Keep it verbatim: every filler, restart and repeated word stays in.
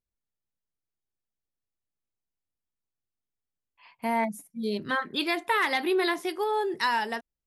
Eh sì, ma in realtà la prima e la seconda,